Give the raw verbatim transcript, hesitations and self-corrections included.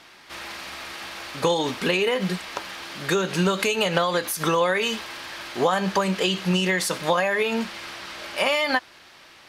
Gold-plated, good-looking in all its glory, one point eight meters of wiring, and